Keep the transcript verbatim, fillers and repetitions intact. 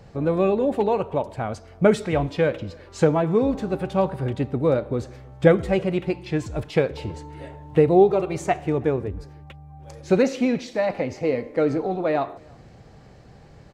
And there were an awful lot of clock towers, mostly on churches. So my rule to the photographer who did the work was, don't take any pictures of churches. They've all got to be secular buildings. So this huge staircase here goes all the way up.